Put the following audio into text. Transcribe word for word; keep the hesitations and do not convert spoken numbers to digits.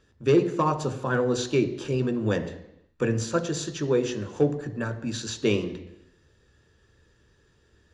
Vague thoughts of final escape came and went, but in such a situation, hope could not be sustained.